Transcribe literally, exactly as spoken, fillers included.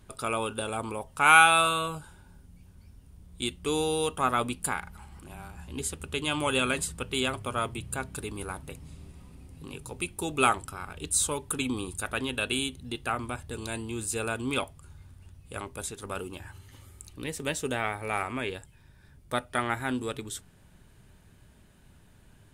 Kalau dalam lokal itu Torabika. Nah, ini sepertinya modelnya seperti yang Torabika creamy latte. Ini Kopiko Blanca, it's so creamy. Katanya dari ditambah dengan New Zealand milk yang versi terbarunya. Ini sebenarnya sudah lama ya, pertengahan dua ribu sepuluh.